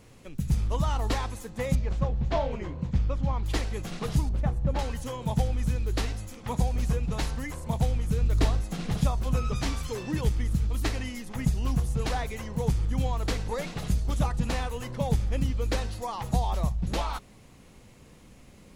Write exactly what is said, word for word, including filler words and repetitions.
A lot of rappers today are so phony. That's why I'm kicking a true testimony to my homies in the jeeps, my homies in the streets, my homies in the clubs, shuffling the beats to real beats. I'm sick of these weak loops and raggedy roads. You want a big break? We'll talk to Natalie Cole and even then try harder. Why?